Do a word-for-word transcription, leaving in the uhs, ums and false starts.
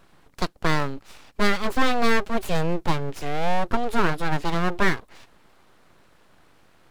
这个那阿范呢，不仅本职工作做得非常的棒，